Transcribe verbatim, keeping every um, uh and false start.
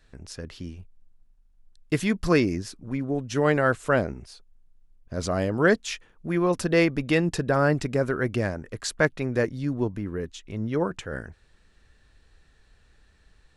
and said he, "If you please, we will join our friends. As I am rich, we will today begin to dine together again, expecting that you will be rich in your turn."